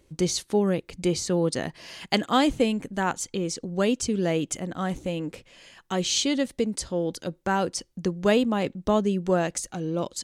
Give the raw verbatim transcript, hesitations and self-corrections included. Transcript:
dysphoric disorder. And I think that is way too late. And I think I should have been told about the way my body works a lot